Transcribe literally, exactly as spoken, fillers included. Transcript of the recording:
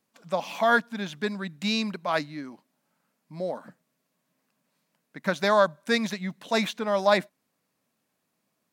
the heart that has been redeemed by you more. Because there are things that you've placed in our life